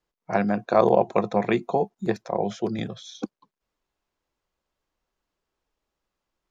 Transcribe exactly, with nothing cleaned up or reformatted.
al mercado a Puerto Rico y Estados Unidos.